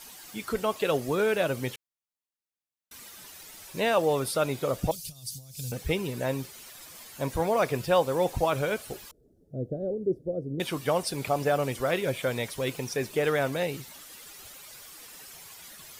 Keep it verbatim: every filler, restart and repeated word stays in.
You could not get a word out of Mitch. Now, all of a sudden, he's got a podcast mic and an opinion, and and from what I can tell, they're all quite hurtful. Okay, I wouldn't be surprised if Mitchell Johnson comes out on his radio show next week and says, "Get around me."